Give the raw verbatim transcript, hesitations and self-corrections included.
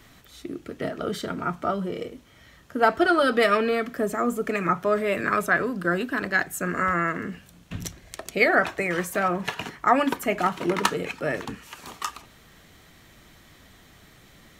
Shoot, put that lotion on my forehead. Because I put a little bit on there because I was looking at my forehead and I was like, oh, girl, you kind of got some um hair up there. So I wanted to take off a little bit, but